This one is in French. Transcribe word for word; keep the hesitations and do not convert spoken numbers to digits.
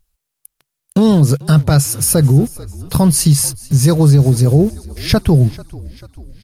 onze impasse Sagot, trente-six, zéro zéro zéro, Châteauroux.